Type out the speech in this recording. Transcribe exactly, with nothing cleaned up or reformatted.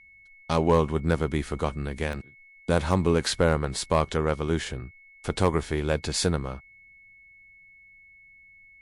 Our world would never be forgotten again. That humble experiment sparked a revolution. Photography led to cinema.